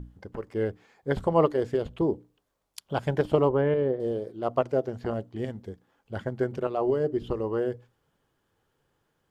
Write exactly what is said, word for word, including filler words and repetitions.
Porque es como lo que decías tú, la gente solo ve eh, la parte de atención al cliente. La gente entra a la web y solo ve